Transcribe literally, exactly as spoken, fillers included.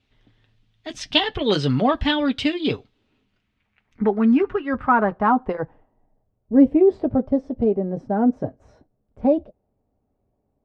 That's capitalism. More power to you. But when you put your product out there, refuse to participate in this nonsense. Take